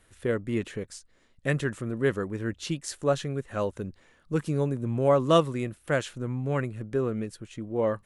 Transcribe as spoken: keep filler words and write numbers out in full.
Fair Beatrix entered from the river with her cheeks flushing with health, and looking only the more lovely and fresh for the mourning habiliments which she wore.